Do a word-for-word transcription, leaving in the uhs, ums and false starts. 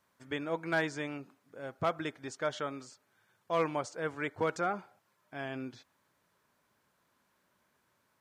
We've been organizing uh, public discussions almost every quarter, and